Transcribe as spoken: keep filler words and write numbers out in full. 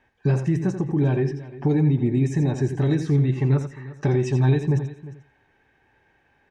Las fiestas populares pueden dividirse en ancestrales o indígenas, tradicionales mestizas.